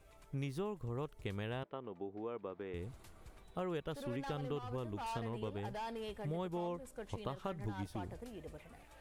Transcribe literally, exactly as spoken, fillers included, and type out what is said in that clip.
নিজৰ ঘৰত কেমেৰা এটা নবহুৱাৰ বাবে আৰু এটা চুৰিকাণ্ডত হোৱা লোকচানৰ বাবে মই বৰ হতাশাত ভুগিছোঁ।